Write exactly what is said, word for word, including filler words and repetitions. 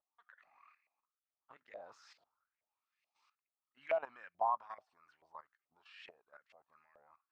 I guess. You gotta admit, Bob Hoskins was like the shit at fucking Mario.